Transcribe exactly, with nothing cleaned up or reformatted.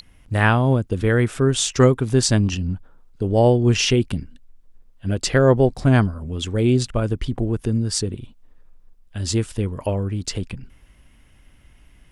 Now, at the very first stroke of this engine, the wall was shaken, and a terrible clamor was raised by the people within the city, as if they were already taken.